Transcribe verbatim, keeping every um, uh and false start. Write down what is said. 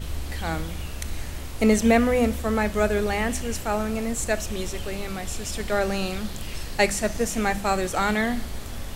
come. In his memory and for my brother Lance, who is following in his steps musically, and my sister Darlene, I accept this in my Father's honor,